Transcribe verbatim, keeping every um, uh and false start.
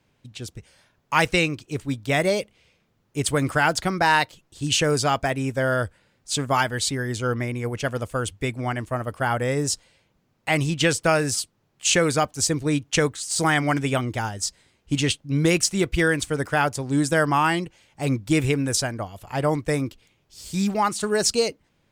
just be, I think if we get it, it's when crowds come back, he shows up at either Survivor Series or Mania, whichever the first big one in front of a crowd is, and he just does, shows up to simply choke slam one of the young guys. He just makes the appearance for the crowd to lose their mind and give him the send-off. I don't think he wants to risk it.